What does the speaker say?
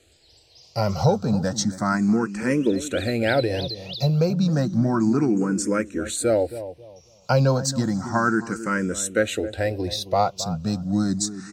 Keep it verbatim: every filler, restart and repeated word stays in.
I'm hoping that you find more tangles to hang out in and maybe make more little ones like yourself. I know it's getting harder to find the special tangly spots in big woods